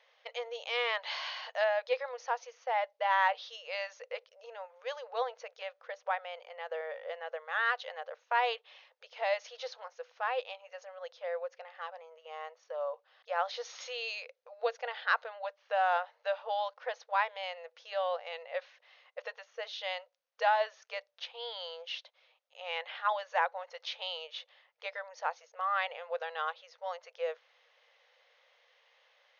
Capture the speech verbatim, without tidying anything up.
In the end, uh, Gegard Mousasi said that he is, you know, really willing to give Chris Weidman another another match, another fight, because he just wants to fight and he doesn't really care what's gonna happen in the end. So yeah, let's just see what's gonna happen with the the whole Chris Weidman appeal, and if if the decision does get changed, and how is that going to change Gegard Mousasi's mind, and whether or not he's willing to give